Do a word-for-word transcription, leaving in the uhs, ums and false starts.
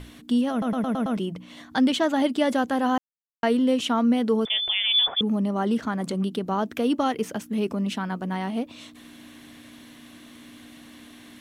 की है और अंदेशा जाहिर किया जाता रहा इसराइल ने शाम में दो शुरू होने वाली खाना जंगी के बाद कई बार इस असलहे को निशाना बनाया है